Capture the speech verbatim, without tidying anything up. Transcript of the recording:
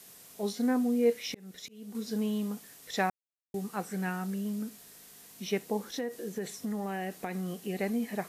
oznamuje všem příbuzným, přátelům a známým, že pohřeb zesnulé paní Ireny Hrachové